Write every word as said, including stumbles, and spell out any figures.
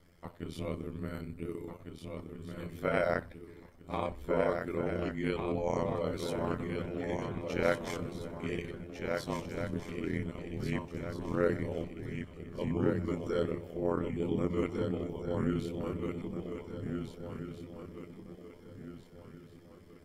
as other men do, as other men. In fact, I thought I could only get along by sort of getting injections, injections between a leap and a wriggle, a movement that afforded limited amusement.